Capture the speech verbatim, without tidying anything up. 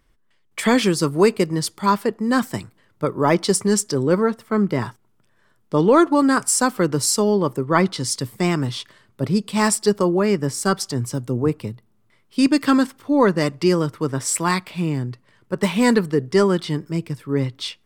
Treasures of wickedness profit nothing, but righteousness delivereth from death. The Lord will not suffer the soul of the righteous to famish, but he casteth away the substance of the wicked. He becometh poor that dealeth with a slack hand, but the hand of the diligent maketh rich.